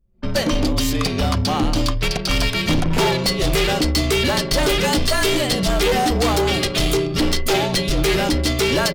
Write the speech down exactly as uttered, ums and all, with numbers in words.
pero siga más. Oye, mira, la charca está llena de agua. Oye, mira, la